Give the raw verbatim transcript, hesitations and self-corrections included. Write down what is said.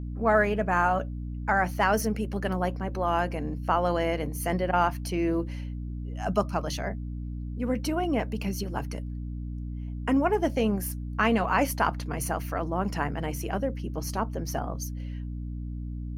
worried about, are a thousand people going to like my blog and follow it and send it off to a book publisher. You were doing it because you loved it. And one of the things I know I stopped myself for a long time, and I see other people stop themselves,